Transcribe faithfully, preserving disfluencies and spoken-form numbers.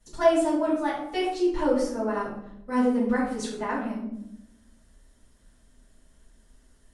place I would have let fifty posts go out rather than breakfast without him.